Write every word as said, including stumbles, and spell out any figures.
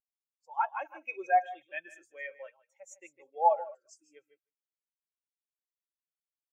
So I, I think it was actually Bendis' way of like testing the water to see if